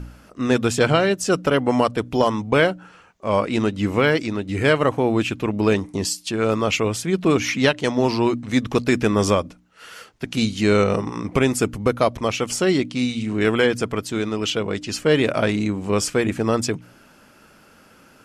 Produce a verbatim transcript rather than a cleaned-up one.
не досягається, треба мати план Б, іноді В, іноді Г, враховуючи турбулентність нашого світу, як я можу відкотити назад. Такий принцип «бекап наше все», який, виявляється, працює не лише в ай ті-сфері, а й в сфері фінансів.